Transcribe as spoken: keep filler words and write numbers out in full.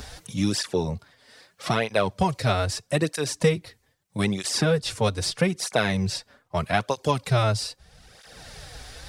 useful. Find our podcast, Editor's Take, when you search for The Straits Times on Apple Podcasts,